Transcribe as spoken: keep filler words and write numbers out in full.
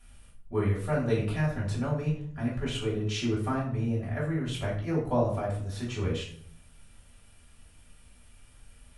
Were your friend Lady Catherine to know me, I am persuaded she would find me in every respect ill qualified for the situation.